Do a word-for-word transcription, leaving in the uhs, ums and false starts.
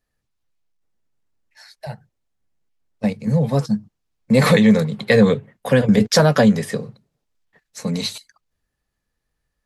あ、はい、のおばあちゃん、猫いるのに。いやでも、これがめっちゃ仲いいんですよ。そう、にひき。